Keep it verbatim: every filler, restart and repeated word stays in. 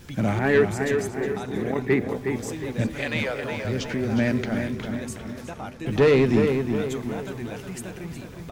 and a higher standard for more people than any other in the history of mankind. Today, the